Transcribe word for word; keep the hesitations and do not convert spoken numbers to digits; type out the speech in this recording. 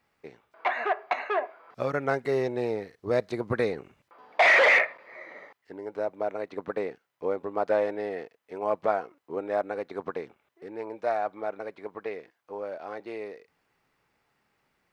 Orang nangke ini wet jika pede. Ini kita marah jika pede. Oh yang permata ini ingapa? Ini arna jika pede. Ini kita marah jika pede. Oh angaji